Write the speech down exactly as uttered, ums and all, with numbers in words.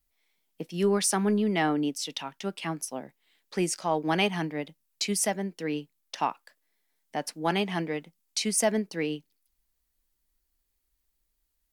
If you or someone you know needs to talk to a counselor, please call one eight hundred, two seven three, TALK. That's one eight hundred, two seven three,